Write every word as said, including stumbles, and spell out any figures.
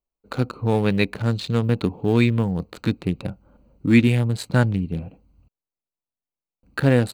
各方面で監視の目と包囲網を作っていたウィリアム・スタンリーである。彼は